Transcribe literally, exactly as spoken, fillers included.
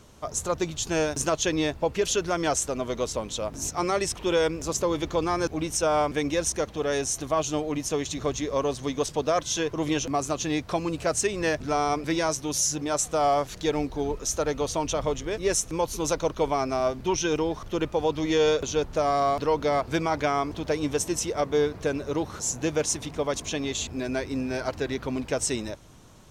Strategiczne znaczenie po pierwsze dla miasta Nowego Sącza. Z analiz, które zostały wykonane, ulica Węgierska, która jest ważną ulicą, jeśli chodzi o rozwój gospodarczy, również ma znaczenie komunikacyjne dla wyjazdu z miasta w kierunku Starego Sącza choćby, jest mocno zakorkowana. Duży ruch, który powoduje, że ta droga wymaga tutaj inwestycji, aby ten ruch zdywersyfikować, przenieść na inne arterie komunikacyjne.